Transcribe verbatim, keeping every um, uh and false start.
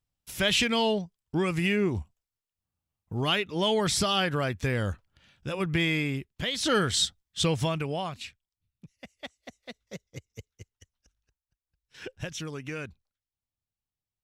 Professional review. Right lower side right there. That would be Pacers. So fun to watch. That's really good.